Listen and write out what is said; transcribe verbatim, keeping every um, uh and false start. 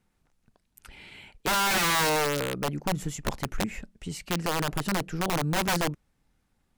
Et euh, bah, du coup, ils ne se supportaient plus, puisqu'ils avaient l'impression d'être toujours le mauvais objet.